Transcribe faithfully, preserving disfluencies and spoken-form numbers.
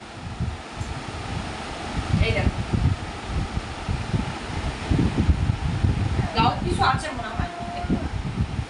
এই দেখো গাউন কিছু আছে মনে হয়